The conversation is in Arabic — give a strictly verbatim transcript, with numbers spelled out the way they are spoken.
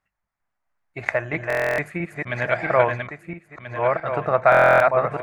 يخليك تختفي من الإحراج، من الإحراج، تضغط على